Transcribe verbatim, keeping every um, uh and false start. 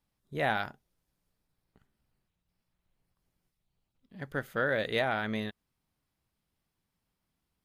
Yeah, I prefer it. Yeah, I mean,